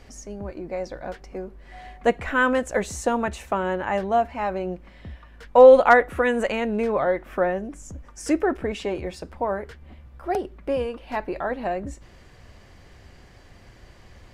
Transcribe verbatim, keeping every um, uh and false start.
seeing what you guys are up to. The comments are so much fun. I love having old art friends and new art friends. Super appreciate your support. Great big happy art hugs.